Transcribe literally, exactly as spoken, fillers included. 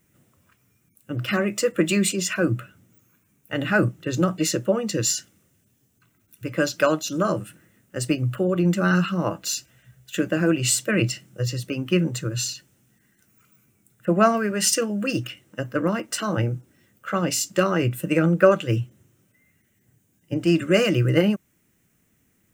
And character produces hope. And hope does not disappoint us, because God's love has been poured into our hearts through the Holy Spirit that has been given to us. For while we were still weak, at the right time, Christ died for the ungodly. Indeed, rarely with anyone